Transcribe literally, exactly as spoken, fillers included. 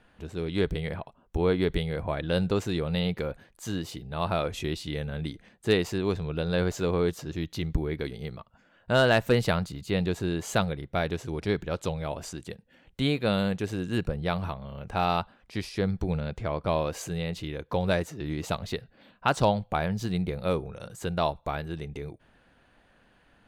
就是会越变越好，不会越变越坏。人都是有那个自省，然后还有学习的能力，这也是为什么人类社会会持续进步的一个原因嘛。那来分享几件就是上个礼拜就是我觉得比较重要的事件。第一个呢，就是日本央行呢，它去宣布呢调高十年期的公债殖利率上限，它从 百分之零点二五 呢升到 百分之零点五。